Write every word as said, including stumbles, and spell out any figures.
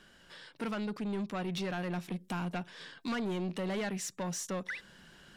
provando quindi un po' a rigirare la frittata. Ma niente, lei ha risposto: